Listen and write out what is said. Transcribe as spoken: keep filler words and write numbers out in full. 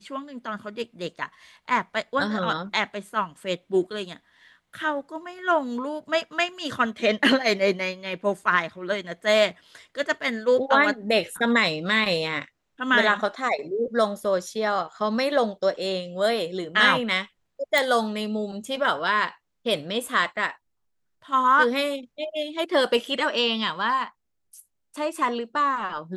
ช่วงหนึ่งตอนเขาเด็กๆอ่ะแอบไปอ้วนอ่าฮะแอบไปส่องเฟซบุ๊กอะไรเงี้ยเขาก็ไม่ลงรูปไม่ไม่มีคอนเทนต์อะไรในในในโปรไฟล์เขาเลยนะเจ้ก็จะเป็นรูปอ้วนอวตเด็กสมัยใหม่อ่ะทำไมเวลาเขาถ่ายรูปลงโซเชียลอะเขาไม่ลงตัวเองเว้ยหรือไม่อ้าวนะก็จะลงในมุมที่แบบว่าเห็นไม่ชัดอ่ะเพราะคือให้ให้ให้เธอไปคิดเอาเองอ่ะว่าใช่ฉันหรือเปล่า